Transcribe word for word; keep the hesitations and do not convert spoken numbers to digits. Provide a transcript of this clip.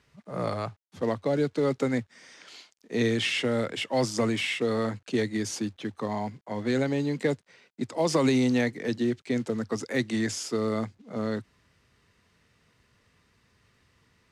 fel akarja tölteni, és, és azzal is kiegészítjük a, a véleményünket. Itt az a lényeg egyébként ennek az egész